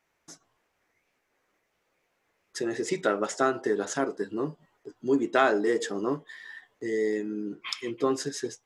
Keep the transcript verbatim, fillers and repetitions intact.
se necesita bastante las artes, ¿no? Es muy vital, de hecho, ¿no? Eh, entonces,